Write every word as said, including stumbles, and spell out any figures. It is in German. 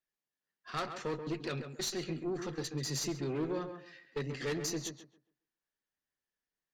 Hartford liegt am östlichen Ufer des Mississippi River, der die Grenze zu